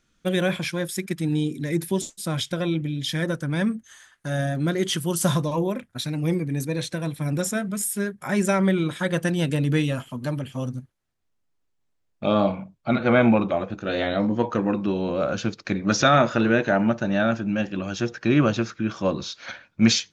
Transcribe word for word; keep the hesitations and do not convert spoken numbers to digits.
دماغي رايحه شويه في سكه اني لقيت فرصه هشتغل بالشهاده تمام. آه ما لقيتش فرصه هدور، عشان المهم بالنسبه لي اشتغل في هندسه، بس عايز اعمل حاجه تانية جانبيه جنب الحوار ده. اه انا كمان برضو على فكره، يعني انا بفكر برضو اشفت كارير، بس انا خلي بالك عامه، يعني انا في دماغي لو هشفت كارير هشفت كارير خالص، مش